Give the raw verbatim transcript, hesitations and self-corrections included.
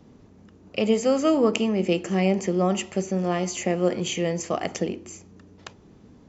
it is also working with a client to launch personalised travel insurance for athletes